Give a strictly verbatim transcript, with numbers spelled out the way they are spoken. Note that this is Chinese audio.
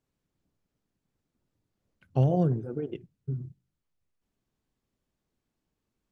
哦，你在瑞典，嗯，